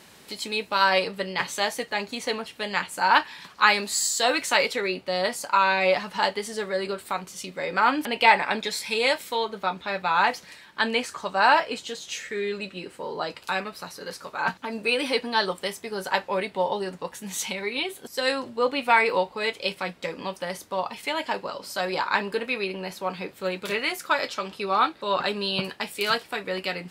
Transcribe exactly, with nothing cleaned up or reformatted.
to me by Vanessa, so thank you so much, Vanessa. I am so excited to read this. I have heard this is a really good fantasy romance, and again, I'm just here for the vampire vibes, and this cover is just truly beautiful. Like, I'm obsessed with this cover. I'm really hoping I love this because I've already bought all the other books in the series, so it will be very awkward if I don't love this, but I feel like I will. So yeah, I'm going to be reading this one hopefully, but it is quite a chunky one. But I mean, I feel like if I really get into